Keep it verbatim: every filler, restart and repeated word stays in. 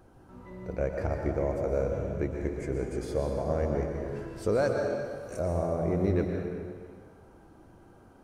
that I copied off of that big picture that you saw behind me. So that, uh, you need a